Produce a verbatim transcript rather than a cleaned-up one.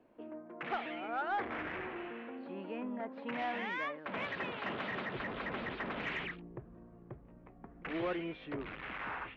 次元が違うんだよ。終わりにしよう。